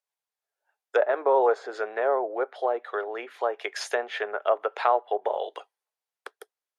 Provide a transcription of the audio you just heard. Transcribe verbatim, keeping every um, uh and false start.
The embolus is a narrow whip-like or leaf-like extension of the palpal bulb.